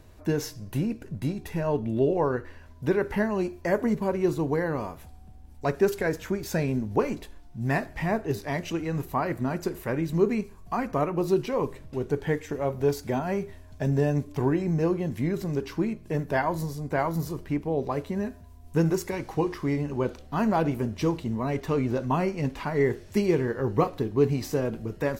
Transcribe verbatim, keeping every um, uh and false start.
this deep, detailed lore that apparently everybody is aware of. Like this guy's tweet saying, wait, MatPat is actually in the Five Nights at Freddy's movie? I thought it was a joke, with the picture of this guy, and then three million views on the tweet and thousands and thousands of people liking it. Then this guy quote tweeting it with, I'm not even joking when I tell you that my entire theater erupted when he said, with that